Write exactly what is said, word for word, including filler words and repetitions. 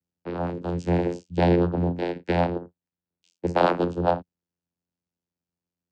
Pero entonces ya digo como que, ¿qué hago? Está la cláusula.